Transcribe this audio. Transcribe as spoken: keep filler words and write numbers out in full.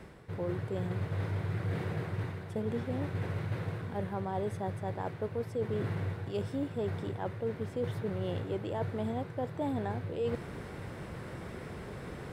बोलते हैं। जल्दी है, और हमारे साथ साथ आप लोगों से भी यही है कि आप लोग भी सिर्फ सुनिए। यदि आप मेहनत करते हैं ना तो एक